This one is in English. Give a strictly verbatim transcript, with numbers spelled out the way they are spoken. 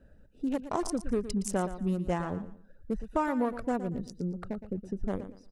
He had also proved himself to be endowed with far more cleverness than Lecoq had supposed.